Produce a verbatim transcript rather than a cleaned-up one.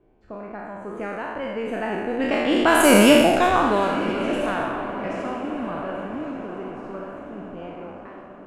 de Comunicação Social da Presidência da República em parceria com o Canal Doce. Você sabe, é só uma das muitas emissoras que integram